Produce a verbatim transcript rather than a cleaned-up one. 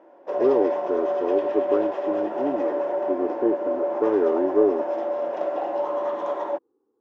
Wells therefore was a branch line only to the station at Priory Road.